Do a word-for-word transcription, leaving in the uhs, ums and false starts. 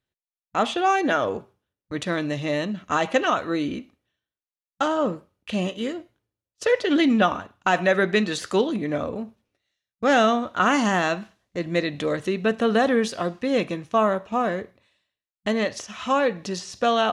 "How should I know?" returned the hen. "I cannot read." "Oh, can't you?" "Certainly not. I've never been to school, you know." "Well, I have," admitted Dorothy, "but the letters are big and far apart, and it's hard to spell out